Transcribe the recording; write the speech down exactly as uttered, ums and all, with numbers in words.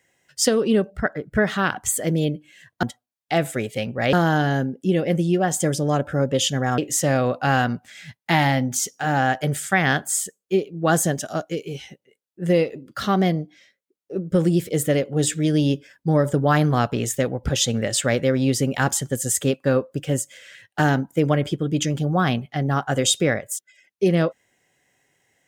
So, you know, per, perhaps, I mean, um, everything, right? Um, you know, in the U S, there was a lot of prohibition around. So, um, and uh, in France, it wasn't uh, it, the common belief is that it was really more of the wine lobbies that were pushing this, right? They were using absinthe as a scapegoat because um, they wanted people to be drinking wine and not other spirits, you know.